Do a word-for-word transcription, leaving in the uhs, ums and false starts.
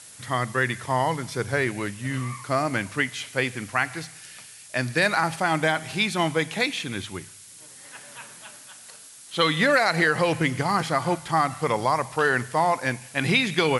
Todd Brady called and said, hey, will you come and preach Faith in Practice? And then I found out he's on vacation this week. So you're out here hoping, gosh, I hope Todd put a lot of prayer and thought, and, and he's going,